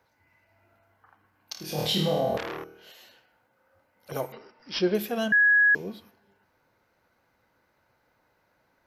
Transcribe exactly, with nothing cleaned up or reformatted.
Les sentiments... Alors, je vais faire la même chose.